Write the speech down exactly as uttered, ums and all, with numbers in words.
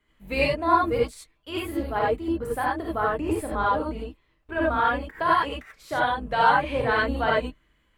Vietnam ਵਿੱਚ ਇਸ ਰਵਾਇਤੀ ਬਸੰਤ ਵਾਢੀ ਸਮਾਰੋਹ ਦੀ ਪ੍ਰਮਾਣਿਕਤਾ ਇੱਕ ਸ਼ਾਨਦਾਰ ਹੈਰਾਨੀ ਵਾਲੀ